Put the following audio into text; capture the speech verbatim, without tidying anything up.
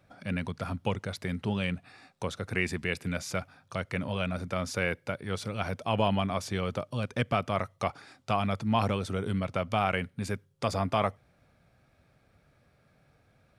ennen kuin tähän podcastiin tulin, koska kriisiviestinnässä kaikkein olennaisinta on se, että jos lähdet avaamaan asioita, olet epätarkka tai annat mahdollisuuden ymmärtää väärin, niin se tasan tarkka